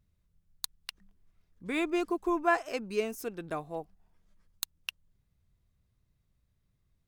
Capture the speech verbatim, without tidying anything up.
Biribi kurukuruwa ebien nso deda hɔ.